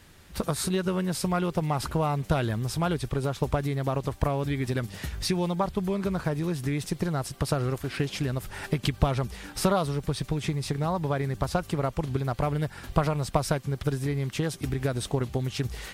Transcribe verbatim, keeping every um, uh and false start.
Следование самолета Москва-Анталия. На самолете произошло падение оборотов правого двигателя. Всего на борту Боинга находилось двести тринадцать пассажиров и шесть членов экипажа. Сразу же после получения сигнала об аварийной посадке в аэропорт были направлены пожарно-спасательные подразделения МЧС и бригады скорой помощи.